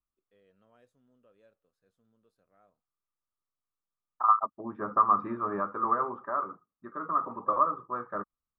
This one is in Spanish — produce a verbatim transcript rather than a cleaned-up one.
eh, no es un mundo abierto, o sea, es un mundo cerrado. Ah, pucha, está macizo, ya te lo voy a buscar. Yo creo que en la computadora se puede descargar.